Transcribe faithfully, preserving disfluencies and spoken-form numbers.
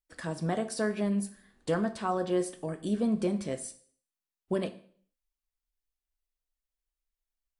cosmetic surgeons, dermatologists, or even dentists. When it